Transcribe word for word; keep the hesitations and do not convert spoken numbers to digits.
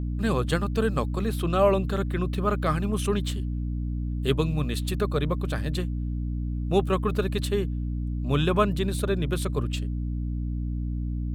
ଜଣେ ଅଜାଣତରେ ନକଲି ସୁନା ଅଳଙ୍କାର କିଣୁଥିବାର କାହାଣୀ ମୁଁ ଶୁଣିଛି, ଏବଂ ମୁଁ ନିଶ୍ଚିତ କରିବାକୁ ଚାହେଁ ଯେ ମୁଁ ପ୍ରକୃତରେ କିଛି ମୂଲ୍ୟବାନ ଜିନିଷରେ ନିବେଶ କରୁଛି।